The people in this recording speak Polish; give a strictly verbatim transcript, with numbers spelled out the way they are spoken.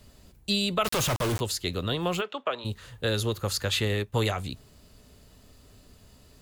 i Bartosza Paluchowskiego. No i może tu pani Złotkowska się pojawi.